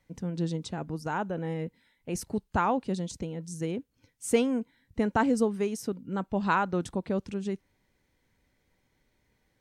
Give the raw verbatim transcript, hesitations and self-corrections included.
onde a gente é abusada, né? É escutar o que a gente tem a dizer, sem tentar resolver isso na porrada ou de qualquer outro jeito.